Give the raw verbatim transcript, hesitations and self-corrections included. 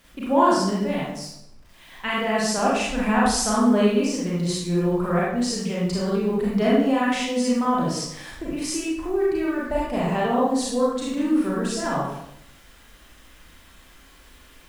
It was in advance. And as such, perhaps some ladies of indisputable correctness and gentility will condemn the action as immodest. But you see, poor dear Rebecca had all this work to do for herself.